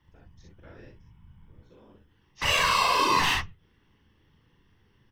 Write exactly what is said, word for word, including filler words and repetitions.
Tak, připravit. Pozor.